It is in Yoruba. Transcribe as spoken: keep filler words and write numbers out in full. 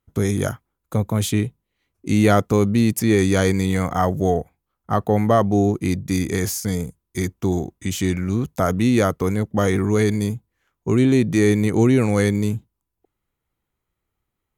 ẹ̀yà kankan ṣe. Ìyàtọ̀ bíi ti ẹ̀yà ènìyàn, àwọ̀, àkọ̀ǹbábo, èdè, ẹ̀sìn, ètò ìṣèlú tàbí ìyàtọ̀ nípa èrò ẹni, orílẹ̀-èdè ẹni, orírun ẹni,